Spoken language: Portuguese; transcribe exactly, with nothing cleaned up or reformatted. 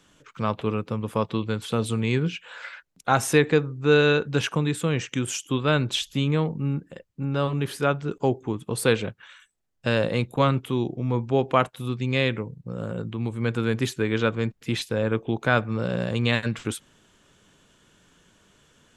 porque na altura estamos a falar tudo dentro dos Estados Unidos, acerca de, das condições que os estudantes tinham na Universidade de Oakwood. Ou seja, uh, enquanto uma boa parte do dinheiro uh, do movimento adventista, da Igreja Adventista, era colocado na, em Andrews